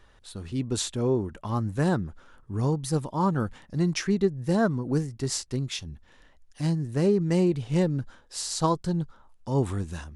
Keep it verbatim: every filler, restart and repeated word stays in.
So he bestowed on them robes of honor and entreated them with distinction, and they made him sultan over them.